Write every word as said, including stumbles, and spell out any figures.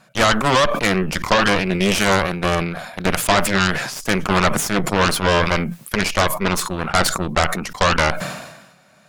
Yeah, I grew up in Jakarta, Indonesia, and then I did a five-year stint growing up in Singapore as well, and then finished off middle school and high school back in Jakarta.